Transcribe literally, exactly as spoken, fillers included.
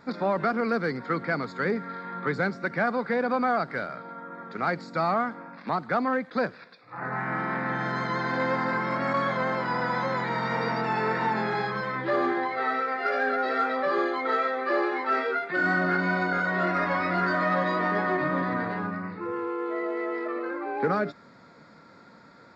For better living through chemistry presents the Cavalcade of America. Tonight's star, Montgomery Clift. Tonight's